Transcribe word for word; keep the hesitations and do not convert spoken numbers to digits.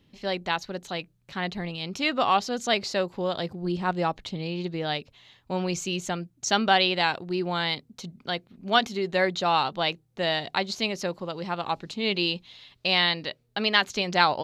I feel like that's what it's like kind of turning into. But also it's like so cool that like we have the opportunity to be like, when we see some somebody that we want to like want to do their job, like the I just think it's so cool that we have an opportunity. And I mean, that stands out